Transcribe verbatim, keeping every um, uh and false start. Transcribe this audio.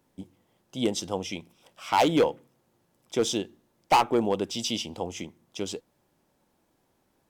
低延迟通讯，还有就是大规模的机器型通讯，就是